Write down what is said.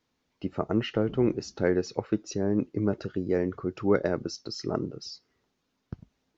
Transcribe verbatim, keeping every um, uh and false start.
Die Veranstaltung ist Teil des offiziellen immateriellen Kulturerbes des Landes.